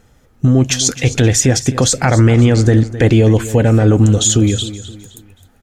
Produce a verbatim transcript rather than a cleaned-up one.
Muchos eclesiásticos armenios del período fueron alumnos suyos.